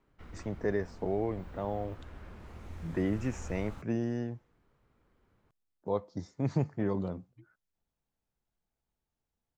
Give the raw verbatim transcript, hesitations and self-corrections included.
se interessou, então desde sempre tô aqui jogando.